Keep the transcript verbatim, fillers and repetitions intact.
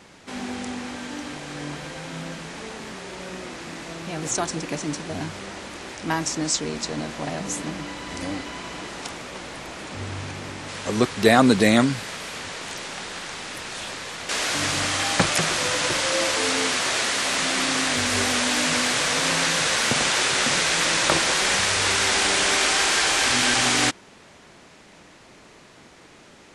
Yeah, we're starting to get into the mountainous region of Wales now. Yeah. I looked down the dam.